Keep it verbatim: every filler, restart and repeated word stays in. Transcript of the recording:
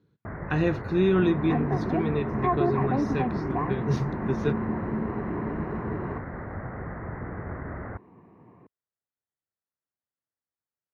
I have clearly been discriminated because of my sex. This is